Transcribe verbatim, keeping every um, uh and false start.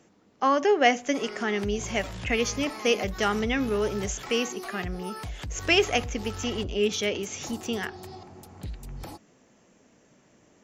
Although Western economies have traditionally played a dominant role in the space economy, space activity in Asia is heating up.